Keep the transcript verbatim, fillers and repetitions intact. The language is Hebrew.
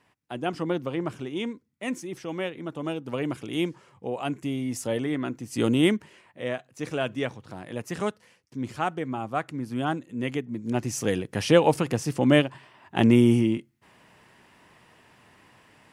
אדם שאומר דברים מחליאים, אין סעיף שאומר, אם אתה אומר דברים מחליאים, או אנטי-ישראלים, אנטי-ציוניים, צריך להדיח אותך, אלא צריך להיות תמיכה במאבק מזוין נגד מדינת ישראל. כאשר עופר כסיף אומר, אני...